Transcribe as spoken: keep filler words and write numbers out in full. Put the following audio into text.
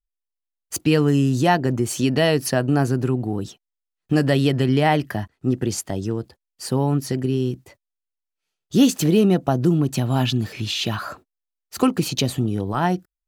Спелые ягоды съедаются одна за другой. Надоеда лялька не пристает, солнце греет. Есть время подумать о важных вещах. Сколько сейчас у нее лайк,